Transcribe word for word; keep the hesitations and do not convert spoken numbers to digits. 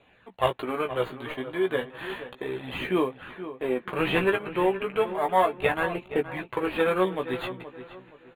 patronun nasıl düşündüğü de e, şu, e, projelerimi doldurdum ama genellikle büyük projeler olmadığı için